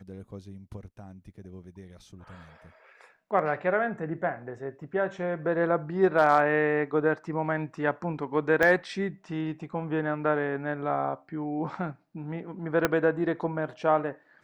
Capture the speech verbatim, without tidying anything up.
delle cose importanti che devo vedere assolutamente. Guarda, chiaramente dipende, se ti piace bere la birra e goderti i momenti appunto goderecci, ti, ti conviene andare nella più, mi, mi verrebbe da dire commerciale